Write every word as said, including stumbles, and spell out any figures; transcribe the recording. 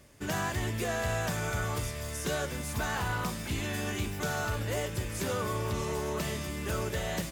Atlanta girls, southern smile, beauty from head to toe, and you know that